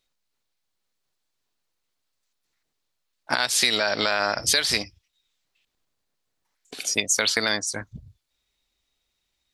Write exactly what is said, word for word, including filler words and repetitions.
Ah, sí, la, la Cersei. Sí, Cersei Lannister.